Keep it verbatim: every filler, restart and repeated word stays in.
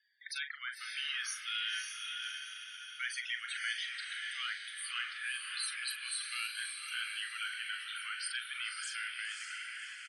takeaway for me is the, the basically what you mentioned, like to find help as soon as possible, and then you were lucky enough to find Stephanie. Was so amazing.